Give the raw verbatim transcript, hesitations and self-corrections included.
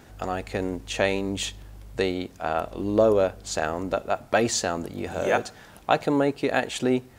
and I can change the uh, lower sound, that, that bass sound that you heard. Yeah. I can make it actually